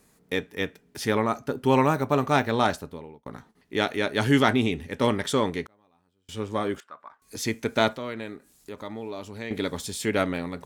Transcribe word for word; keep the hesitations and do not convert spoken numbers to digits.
Et, et siellä on, tuolla on aika paljon kaikenlaista tuolla ulkona. Ja, ja, ja hyvä niin, että onneksi onkin. Se olisi vain yksi tapa. Sitten tämä toinen, joka mulla osui henkilökohtaisesti sydämeen, on